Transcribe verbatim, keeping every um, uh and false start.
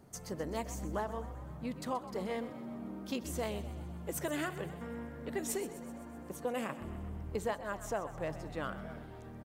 to the next level, you talk to him, keep saying, it's going to happen. You're going to see. It's going to happen. Is that not so, Pastor John?